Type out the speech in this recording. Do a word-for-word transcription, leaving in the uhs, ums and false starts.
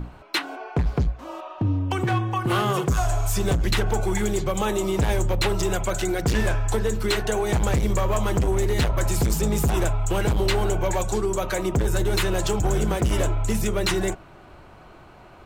Sina pite poko uni bamani ninayo babonje na parking ajira content creator we amahimba wama njowerera pati susi nisira mwana mungono babakuru bakanipeza yoze na jombo imagira nizibanjine